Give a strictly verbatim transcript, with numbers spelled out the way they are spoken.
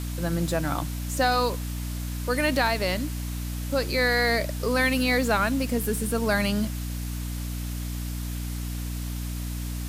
for them in general. So we're going to dive in. Put your learning ears on because this is a learning